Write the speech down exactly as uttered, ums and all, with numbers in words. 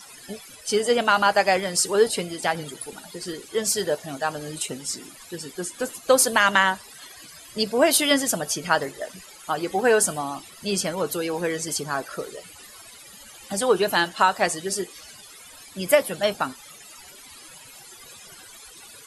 其实这些妈妈大概认识，我是全职家庭主妇嘛，就是认识的朋友大部分都是全职，就是都是都都是妈妈，你不会去认识什么其他的人啊，也不会有什么。你以前如果做业务会认识其他的客人，可是我觉得反正 podcast 就是你在准备访。